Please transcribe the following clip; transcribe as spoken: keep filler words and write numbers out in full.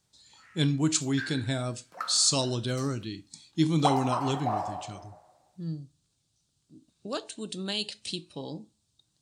in which we can have solidarity, even though we're not living with each other. Hmm. What would make people